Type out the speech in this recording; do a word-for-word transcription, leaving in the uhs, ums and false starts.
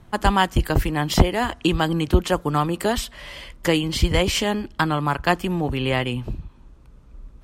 matemàtica financera i magnituds econòmiques que incideixen en el mercat immobiliari.